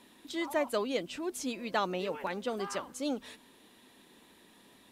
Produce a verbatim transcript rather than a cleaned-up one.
之在走演初期遇到没有观众的窘境。